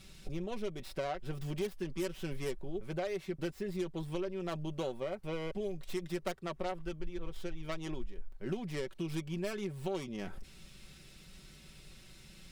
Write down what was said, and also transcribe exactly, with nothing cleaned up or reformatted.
Nie może być tak, że w dwudziestym pierwszym wieku wydaje się decyzję o pozwoleniu na budowę w punkcie, gdzie tak naprawdę byli rozstrzeliwani ludzie. Ludzie, którzy ginęli w wojnie.